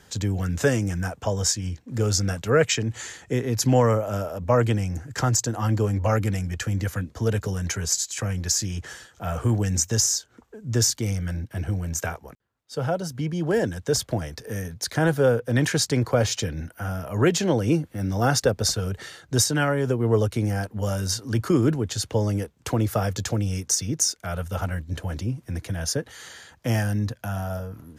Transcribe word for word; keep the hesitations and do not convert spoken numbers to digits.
to do one thing and that policy goes in that direction. It's more a, a bargaining, a constant ongoing bargaining between different political interests, trying to see uh, who wins this this game and, and who wins that one. So how does Bibi win at this point? It's kind of a, an interesting question. Uh, originally, in the last episode, the scenario that we were looking at was Likud, which is polling at twenty-five to twenty-eight seats out of the one hundred twenty in the Knesset, and uh,